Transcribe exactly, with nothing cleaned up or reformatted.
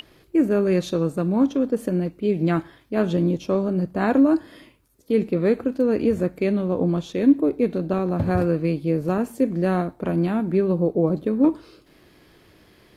І залишила замочуватися на півдня. Я вже нічого не терла, тільки викрутила і закинула у машинку, і додала гелевий засіб для прання білого одягу.